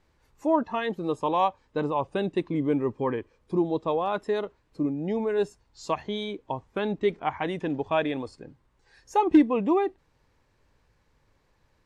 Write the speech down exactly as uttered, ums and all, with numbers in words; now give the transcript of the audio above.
Four times in the salah that has authentically been reported through mutawatir, through numerous sahih, authentic ahadith in Bukhari and Muslim. Some people do it